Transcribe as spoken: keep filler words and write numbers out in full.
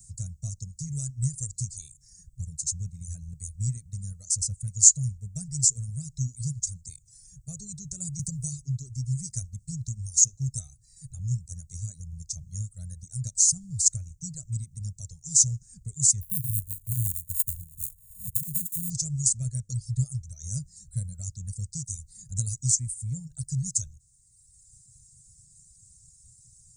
Kan patung tiruan Nefertiti. Patung tersebut dilihat lebih mirip dengan raksasa Frankenstein berbanding seorang ratu yang cantik. Patung itu telah ditembah untuk didirikan di pintu masuk kota. Namun banyak pihak yang mengecamnya kerana dianggap sama sekali tidak mirip dengan patung asal berusia tiga ribu lima ratus tahun. Ada juga yang mengecamnya sebagai penghinaan budaya kerana Ratu Nefertiti adalah isteri Phionn Akhenaten